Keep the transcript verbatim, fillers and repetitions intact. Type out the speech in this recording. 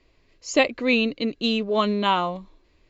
Set green in E one now.